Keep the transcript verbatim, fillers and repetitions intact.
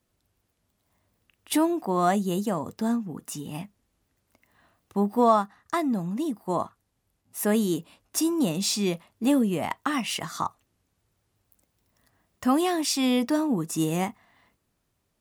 中国也有端午节，不过按农历过，所以今年是六月二十号。同样是端午节，